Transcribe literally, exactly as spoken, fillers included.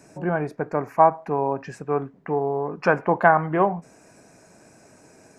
Prima rispetto al fatto c'è stato il tuo, cioè il tuo cambio